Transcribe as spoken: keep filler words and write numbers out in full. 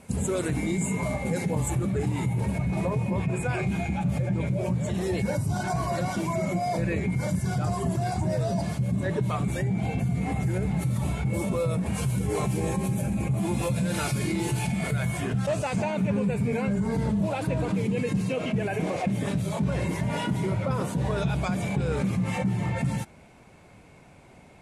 So release est conçu pays. Donc, mon message est de continuer à récupérer dans cette partie que nous pouvons un avenir à la Dieu. Donc, attends que vos espérances pour la cinquante-et-unième édition qui vient l'année prochaine. Je pense qu'à partir de